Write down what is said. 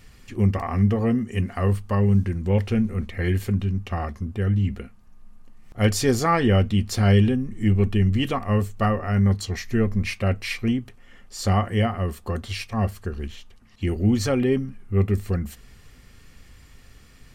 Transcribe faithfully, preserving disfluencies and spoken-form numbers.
unter anderem in aufbauenden Worten und helfenden Taten der Liebe. Als Jesaja die Zeilen über den Wiederaufbau einer zerstörten Stadt schrieb, sah er auf Gottes Strafgericht. Jerusalem würde von